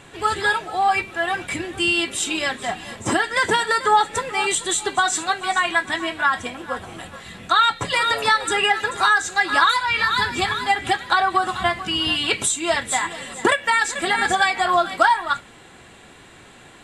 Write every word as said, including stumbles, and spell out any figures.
Gözlerim oyup börüm küm deyip şu yerde. Tözle tözle dostum ne iş düştü başına ben aylantam Emrate'nin gözümle. Kapledim yanca geldim karşına yar aylantam senin erkek kara gözümle deyip şu yerde. Bir beş kilometre aydar oldu gör bak.